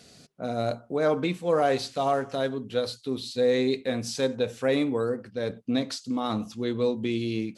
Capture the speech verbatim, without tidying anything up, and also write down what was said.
Uh, well, before I start, I would just to say and set the framework that next month we will be